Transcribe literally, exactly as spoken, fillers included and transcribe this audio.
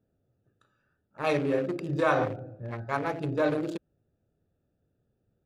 air yaitu ginjal ya, karena ginjal itu